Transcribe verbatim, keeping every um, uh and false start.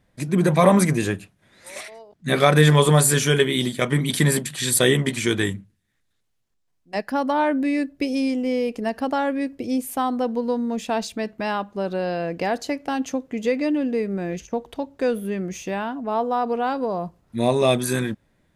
Gitti bir de paramız gidecek. Oo, Ya kardeşim o zaman size şöyle bir iyilik yapayım. İkinizi bir kişi sayayım bir kişi ödeyin. ne kadar büyük bir iyilik, ne kadar büyük bir ihsanda bulunmuş Haşmet Meyapları. Gerçekten çok yüce gönüllüymüş, çok tok gözlüymüş ya. Vallahi bravo. Vallahi bize